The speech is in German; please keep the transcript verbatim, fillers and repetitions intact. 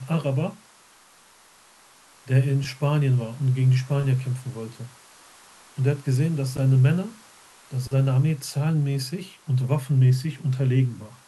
Araber, der in Spanien war und gegen die Spanier kämpfen wollte. Und er hat gesehen, dass seine Männer, dass seine Armee zahlenmäßig und waffenmäßig unterlegen war.